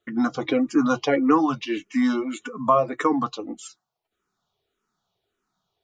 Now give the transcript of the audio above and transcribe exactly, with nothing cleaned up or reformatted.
significant in the technologies used by the combatants.